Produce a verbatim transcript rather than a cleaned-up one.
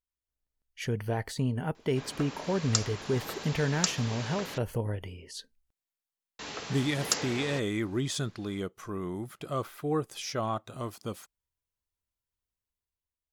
Should vaccine updates be coordinated with international health authorities? The F D A recently approved a fourth shot of the